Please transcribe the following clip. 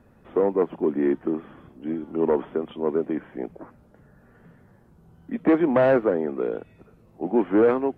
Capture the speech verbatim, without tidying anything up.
são das colheitas de mil novecentos e noventa e cinco. E teve mais ainda. O governo